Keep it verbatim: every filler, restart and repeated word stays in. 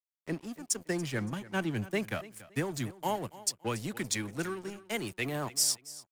And even some things you might not even think of, they'll do all of it, while you can do literally anything else.